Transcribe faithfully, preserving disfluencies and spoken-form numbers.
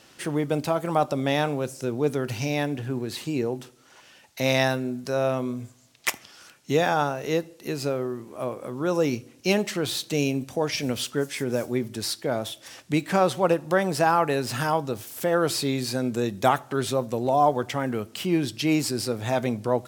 We've been talking about the man with the withered hand who was healed. And um, yeah, it is a, a really interesting portion of Scripture that we've discussed, because what it brings out is how the Pharisees and the doctors of the law were trying to accuse Jesus of having broken